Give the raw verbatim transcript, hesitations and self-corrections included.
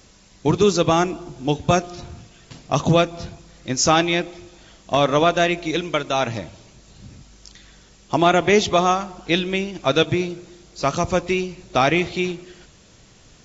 उर्दू ज़बान मुहब्बत, अख़वत, इंसानियत और रवादारी की इल्म बरदार है। हमारा बेशबहा इल्मी, अदबी, सक़ाफ़ती, तारीख़ी